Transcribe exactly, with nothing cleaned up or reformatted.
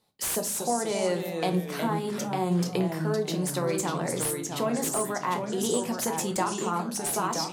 supportive, supportive and kind and, and, and encouraging storytellers. storytellers. Join us over at eighty-eight cups of tea dot com slash